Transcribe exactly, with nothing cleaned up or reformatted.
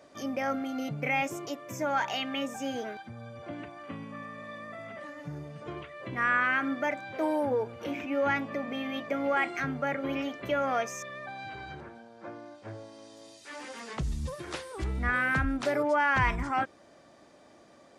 in the mini dress. It's so amazing. Number two, if you want to be with one, Amber will choose. Number one, how